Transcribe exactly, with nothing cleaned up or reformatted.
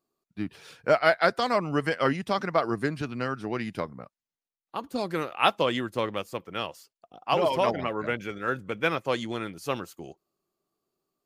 Dude, I, I thought on Revenge. Are you talking about Revenge of the Nerds, or what are you talking about? I'm talking. I thought you were talking about something else. I no, was talking no, about no. Revenge of the Nerds, but then I thought you went into Summer School.